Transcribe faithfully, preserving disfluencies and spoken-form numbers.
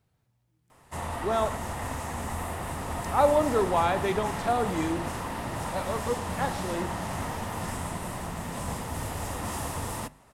Well, I wonder why they don't tell you, uh, or, or actually,